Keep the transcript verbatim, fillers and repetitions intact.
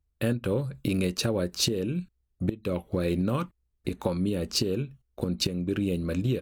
ento inge cawa acel bidok wa i not i kom mia acel kun ceng birieny maliet